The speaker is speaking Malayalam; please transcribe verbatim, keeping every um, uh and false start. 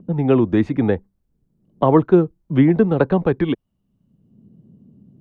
നിങ്ങൾ ഉദ്ദേശിക്കുന്നേ? അവൾക്ക് വീണ്ടും നടക്കാൻ പറ്റില്ലേ?